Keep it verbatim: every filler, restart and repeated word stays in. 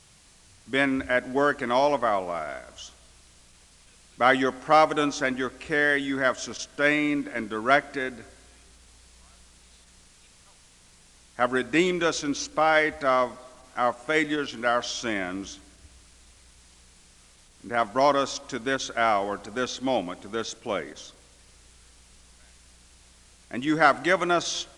been at work in all of our lives. By your providence and your care, you have sustained and directed, have redeemed us in spite of our failures and our sins, and have brought us to this hour, to this moment, to this place. And you have given us